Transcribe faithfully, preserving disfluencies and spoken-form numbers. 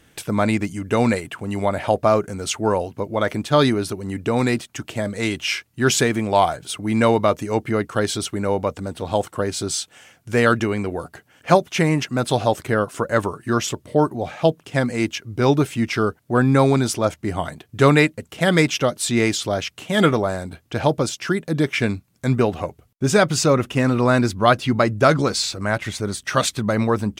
to the money that you donate when you want to help out in this world. But what I can tell you is that when you donate to CAMH, you're saving lives. We know about the opioid crisis. We know about the mental health crisis. They are doing the work. Help change mental health care forever. Your support will help CAMH build a future where no one is left behind. Donate at camh.ca slash Canadaland to help us treat addiction and build hope. This episode of Canadaland is brought to you by Douglas, a mattress that is trusted by more than